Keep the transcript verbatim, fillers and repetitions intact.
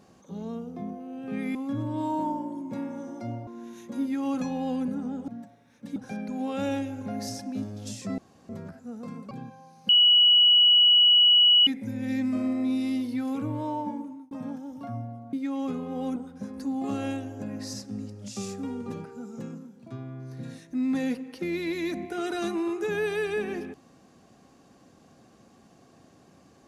Ay, llorona, llorona, tú eres mi chuca. De mi llorona, llorona, tú eres mi chuca. Me quitarán de